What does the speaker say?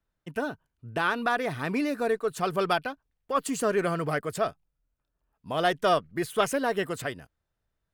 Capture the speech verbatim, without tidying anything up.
त दानबारे हामीले गरेको छलफलबाट पछि सरिरहनु भएको छ। मलाई त विश्वासै लागेको छैन।